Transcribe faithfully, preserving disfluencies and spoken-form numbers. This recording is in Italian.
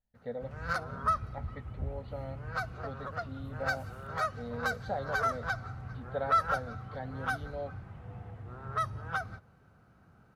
che era affettuosa, protettiva, eh, sai, no, come ti tratta il cagnolino